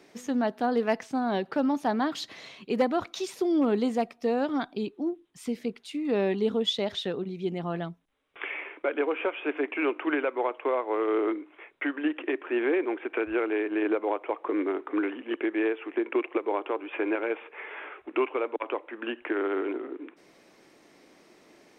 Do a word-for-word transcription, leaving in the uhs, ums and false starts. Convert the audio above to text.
ce matin, les vaccins, heu, comment ça marche? Et d'abord, qui sont, heu, les acteurs et où s'effectuent, heu, les recherches, Olivier Nérol? Bah, les recherches s'effectuent dans tous les laboratoires euh, publics et privés, donc c'est-à-dire les, les laboratoires comme, comme le l'I P B S ou les, d'autres laboratoires du C N R S ou d'autres laboratoires publics euh,